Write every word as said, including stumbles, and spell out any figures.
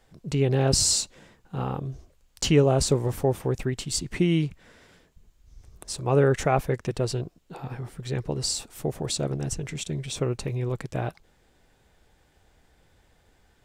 D N S, um, T L S over four forty-three T C P, some other traffic that doesn't, uh, for example, this four forty-seven, that's interesting, just sort of taking a look at that.